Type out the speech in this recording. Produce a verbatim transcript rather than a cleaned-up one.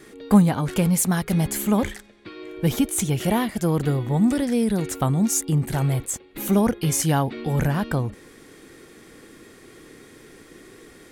Kon je al kennis maken met Flor? We gidsen je graag door de wonderenwereld van ons intranet. Flor is jouw orakel.